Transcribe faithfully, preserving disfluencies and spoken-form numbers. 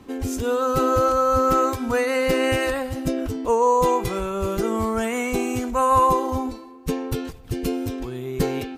Somewhere over the rainbow, way